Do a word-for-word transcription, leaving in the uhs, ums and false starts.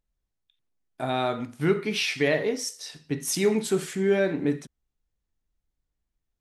ähm, wirklich schwer ist, Beziehungen zu führen mit